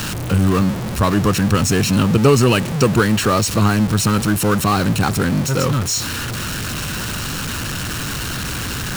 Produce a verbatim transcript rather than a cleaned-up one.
who I'm probably butchering pronunciation of, but those are like the brain trust behind Persona three, four, and five, and Catherine. That's so nuts.